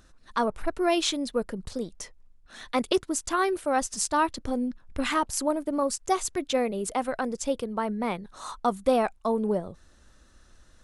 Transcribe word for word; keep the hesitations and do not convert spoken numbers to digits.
Our preparations were complete, and it was time for us to start upon perhaps one of the most desperate journeys ever undertaken by men of their own will.